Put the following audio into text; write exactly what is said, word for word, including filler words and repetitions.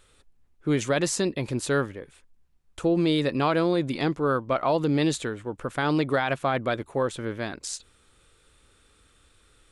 who is reticent and conservative, told me that not only the emperor but all the ministers were profoundly gratified by the course of events.